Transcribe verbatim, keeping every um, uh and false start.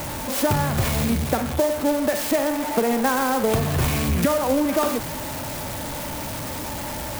Ni tampoco un desenfrenado. Yo lo único que